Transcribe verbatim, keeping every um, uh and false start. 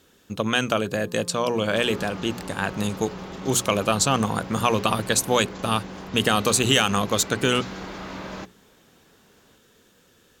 On mentaliteetti, että se on ollut jo elitellä pitkään, että niin kuin uskalletaan sanoa, että me halutaan oikeasti voittaa, mikä on tosi hienoa, koska kyllä